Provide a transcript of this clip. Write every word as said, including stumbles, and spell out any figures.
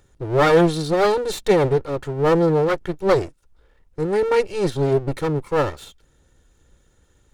The wires, as I understand it, are to run an electric lathe, and they might easily have become crossed.